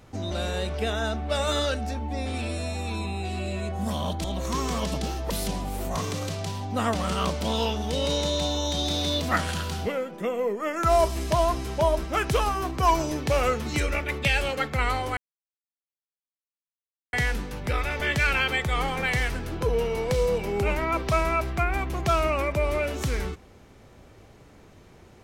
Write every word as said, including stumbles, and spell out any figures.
Like I'm born to be. Rotten hard, so far. Now we're going up, up, up, it's all movement. You know together we're glowing. Gonna be, gonna be calling. Oh, up, up, up, up, our voices.